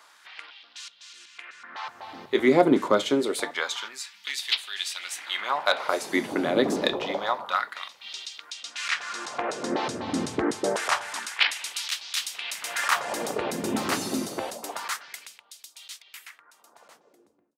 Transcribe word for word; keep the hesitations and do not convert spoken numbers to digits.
If you have any questions or suggestions, please feel free to send us an email at highspeedphonetics at gmail dot com.